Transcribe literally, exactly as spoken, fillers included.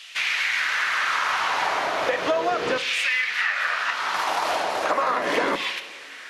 They blow up just the same. Come on, go.